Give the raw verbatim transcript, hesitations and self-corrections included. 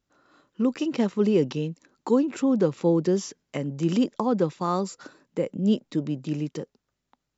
looking carefully again, going through the folders and delete all the files that need to be deleted